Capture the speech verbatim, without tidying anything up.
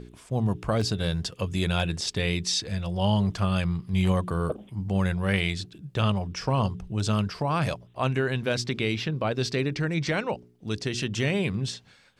former president of the United States and a longtime New Yorker born and raised, Donald Trump, was on trial under investigation by the state attorney general. Letitia James